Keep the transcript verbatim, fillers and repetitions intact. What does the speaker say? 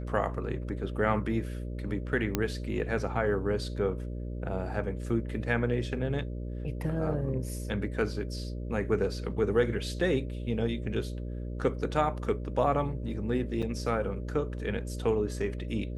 properly, because ground beef can be pretty risky. It has a higher risk of uh, having food contamination in it. It does. Um, and because it's like with a, with a regular steak, you know, you can just cook the top, cook the bottom, you can leave the inside uncooked, and it's totally safe to eat.